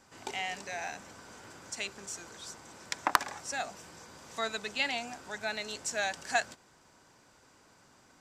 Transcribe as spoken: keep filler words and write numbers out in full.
and uh, tape and scissors. So, for the beginning, we're going to need to cut